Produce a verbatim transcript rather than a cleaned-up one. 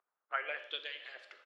I left the day after.